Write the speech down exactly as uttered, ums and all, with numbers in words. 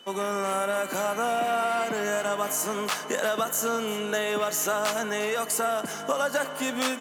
Bugünlere kadar yere batsın, yere batsın. Ne varsa ne yoksa olacak gibi.